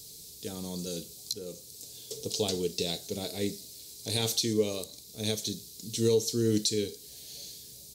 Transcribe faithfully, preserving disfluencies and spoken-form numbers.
down on the the, the plywood deck. But I, I I have to uh, I have to drill through to